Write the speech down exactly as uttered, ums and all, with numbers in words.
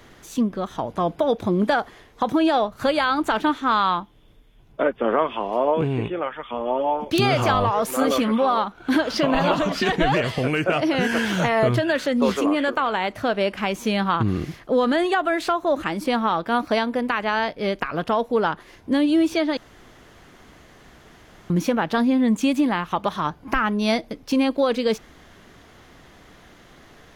性格好到爆棚的好朋友何洋，早上好。哎，早上好，欣欣老师好。别叫老师行不？盛楠老师脸红了一下。哎，真的是你今天的到来特别开心哈。嗯、我们要不然稍后寒暄哈。刚刚何洋跟大家呃打了招呼了，那因为线上。我们先把张先生接进来好不好？大年今天过这个